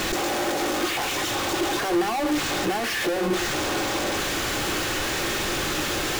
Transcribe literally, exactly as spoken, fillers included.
Канал наш дом.